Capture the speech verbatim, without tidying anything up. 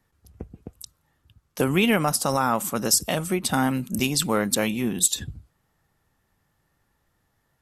The reader must allow for this every time these words are used.